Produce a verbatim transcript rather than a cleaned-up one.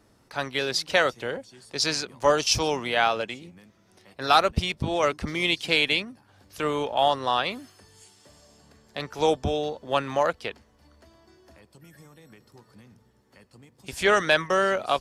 Congillis character. This is virtual reality. And a lot of people are communicating through online and global one market. If you're a member of